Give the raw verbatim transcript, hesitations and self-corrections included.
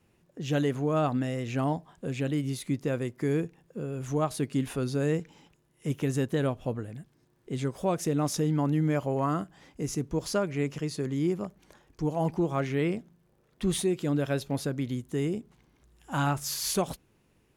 J'allais voir mes gens, j'allais discuter avec eux, euh, voir ce qu'ils faisaient et quels étaient leurs problèmes. Et je crois que c'est l'enseignement numéro un, et c'est pour ça que j'ai écrit ce livre, pour encourager tous ceux qui ont des responsabilités à sortir